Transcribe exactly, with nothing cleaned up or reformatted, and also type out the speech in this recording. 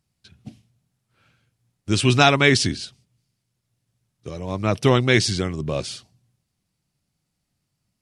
This was not a Macy's. So I don't, I'm not throwing Macy's under the bus.